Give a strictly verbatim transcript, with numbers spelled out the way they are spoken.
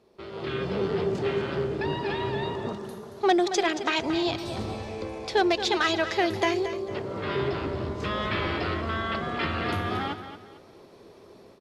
មនុស្សច្រើនបែបនេះធ្វើមិនខ្ញុំអាចរកឃើញទៅ